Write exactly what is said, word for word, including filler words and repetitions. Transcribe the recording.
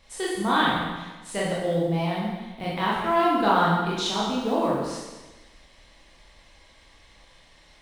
"This is mine," said the old man, "and after I am gone it shall be yours."